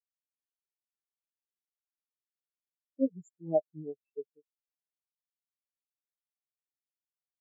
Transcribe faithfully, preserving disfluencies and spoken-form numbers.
И бесплатные услуги.